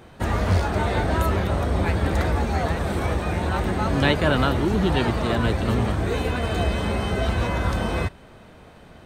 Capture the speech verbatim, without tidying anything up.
Näin käydään uusille vittiä näitä nommaa.